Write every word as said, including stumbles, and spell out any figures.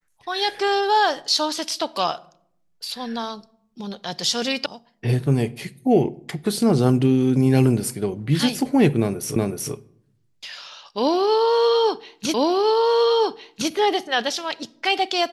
翻訳は小説とか、そんなもの、あと書類とか。えーとね、結構特殊なジャンルになるんですけど、美はい。術翻訳なんです、なんです。おー、じ、おー、実はですね、私も一回だけやっ